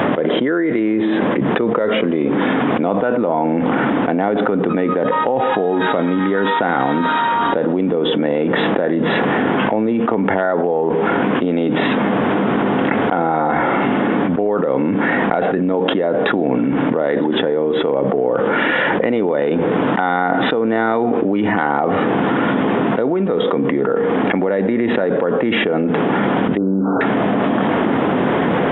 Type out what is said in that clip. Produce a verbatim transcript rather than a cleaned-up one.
But here it is. It took actually not that long, and now it's going to make that awful familiar sound that Windows makes, that it's only comparable in its uh, boredom as the Nokia tune, right, which I also abhor. Anyway, uh, so now we have a Windows computer, and what I did is I partitioned the